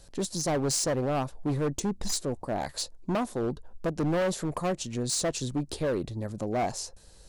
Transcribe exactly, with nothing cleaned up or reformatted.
Just as I was setting off, we heard two pistol cracks, muffled, but the noise from cartridges such as we carried nevertheless.